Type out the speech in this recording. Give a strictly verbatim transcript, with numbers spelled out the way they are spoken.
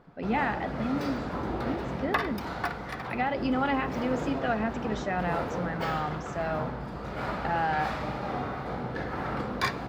But yeah, Atlanta's, Atlanta's good. I got it. You know what I have to do with Seat, though? I have to give a shout out to my mom. So, uh,